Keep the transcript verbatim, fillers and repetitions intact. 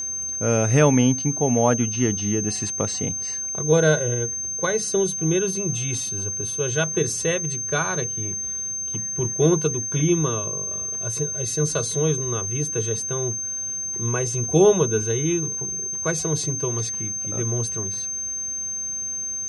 uh, realmente incomode o dia a dia desses pacientes. Agora, é, quais são os primeiros indícios? A pessoa já percebe de cara que, que por conta do clima, as, as sensações na vista já estão mais incômodas? Aí, quais são os sintomas que, que demonstram isso?